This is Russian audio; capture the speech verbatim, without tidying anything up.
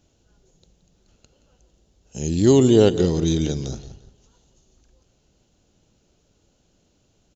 юлия гаврилина